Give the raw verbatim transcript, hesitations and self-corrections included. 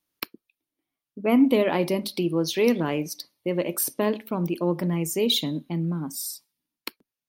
When their identity was realized, they were expelled from the organization en masse.